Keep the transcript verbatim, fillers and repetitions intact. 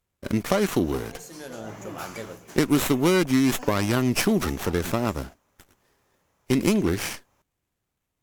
and playful word. It was the word used by young children for their father. In English,